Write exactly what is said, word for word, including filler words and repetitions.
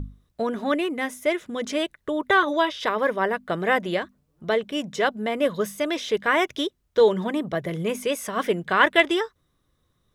उन्होंने न सिर्फ मुझे एक टूटा हुआ शॉवर वाला कमरा दिया बल्कि जब मैंने गुस्से में शिकायत की तो उन्होंने बदलने से साफ इनकार कर दिया।